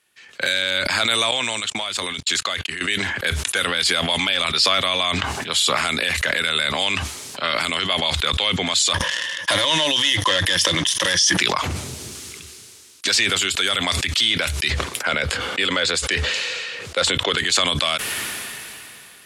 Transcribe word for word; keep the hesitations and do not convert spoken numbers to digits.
Hänellä on onneksi Maisalla nyt siis kaikki hyvin, että terveisiä vaan Meilahden sairaalaan, jossa hän ehkä edelleen on. Hän on hyvä vauhtia toipumassa. Hänellä on ollut viikkoja kestänyt stressitila. Ja siitä syystä Jari-Matti kiidätti hänet ilmeisesti. Tässä nyt kuitenkin sanotaan, että